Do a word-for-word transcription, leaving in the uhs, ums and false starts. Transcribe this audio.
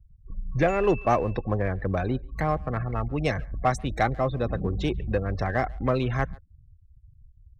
Jangan lupa untuk menyalakan kembali kawat penahan lampunya. Pastikan kau sudah terkunci dengan cara melihat